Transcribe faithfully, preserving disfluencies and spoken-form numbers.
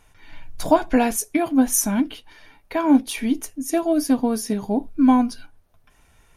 trois place Urbain cinq, quarante-huit, zéro zéro zéro, Mende